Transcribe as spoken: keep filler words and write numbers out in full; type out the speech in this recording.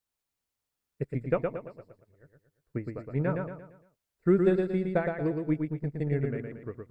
If you don't know something here, please let me know. Through this feedback loop, we can continue to make improvements.